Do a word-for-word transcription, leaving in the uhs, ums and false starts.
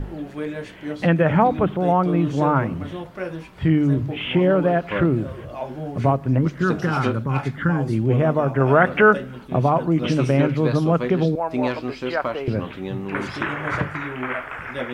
and to help us along these lines to share that truth about the nature of God, about the Trinity. We have our Director of Outreach and Evangelism. Let's give a warm welcome to Jeff Davis.